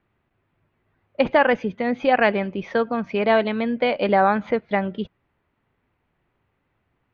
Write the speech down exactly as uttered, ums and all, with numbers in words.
Esta resistencia ralentizó considerablemente el avance franquista.